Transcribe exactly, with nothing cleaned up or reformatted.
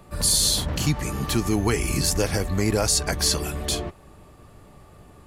keeping to the ways that have made us excellent.